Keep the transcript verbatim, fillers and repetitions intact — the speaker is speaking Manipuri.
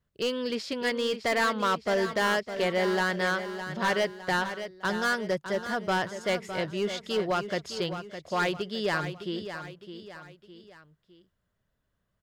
ꯏꯪ ꯂꯤꯁꯤꯡ ꯑꯅꯤ ꯇꯔꯥꯃꯥꯄꯜꯗ ꯀꯦꯔꯥꯂꯥꯅ ꯚꯥꯔꯠꯇ ꯑꯉꯥꯡꯗ ꯆꯠꯊꯕ ꯁꯦꯛꯁ ꯑꯦꯕ꯭ꯌꯨꯁꯀꯤ ꯋꯥꯀꯠꯁꯤꯡ ꯈ꯭ꯋꯥꯏꯗꯒꯤ ꯌꯥꯝꯈꯤ꯫